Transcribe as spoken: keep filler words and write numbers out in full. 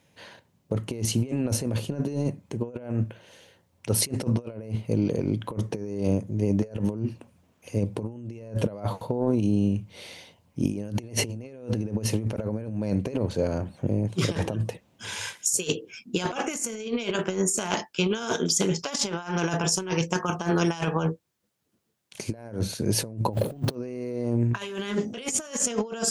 Porque si bien, no sé, imagínate, te cobran doscientos dólares el, el corte de, de- de árbol eh, por un día de trabajo y, y no tienes ese dinero de que te puede servir para comer un mes entero, o sea, eh, es bastante. Sí, y aparte ese dinero, pensar que no se lo está llevando la persona que está cortando el árbol. Claro, es, es un conjunto de... Hay una empresa de seguros